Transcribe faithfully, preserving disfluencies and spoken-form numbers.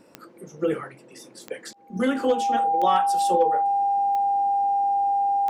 It was really hard to get these things fixed. Really cool instrument, lots of solo rep.